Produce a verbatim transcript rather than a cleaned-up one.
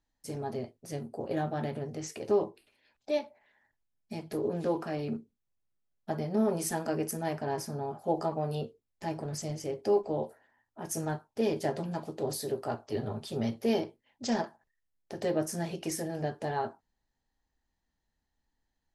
ぜんまで全部こう選ばれるんですけど、で、えっと、運動会までのに、さんかげつまえからその放課後に体育の先生とこう集まって、じゃあどんなことをするかっていうのを決めて、じゃあ例えば綱引きするんだったら